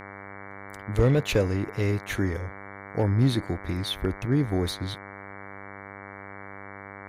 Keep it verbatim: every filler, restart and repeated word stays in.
Vermicelli A Trio, or musical piece for three voices